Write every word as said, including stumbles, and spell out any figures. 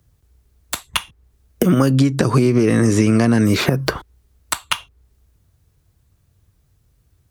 Emwe giitaho ibiri nizingana na ishatu.